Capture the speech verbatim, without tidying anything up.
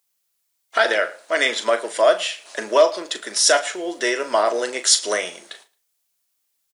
Hi there, my name is Michael Fudge, and welcome to Conceptual Data Modeling Explained.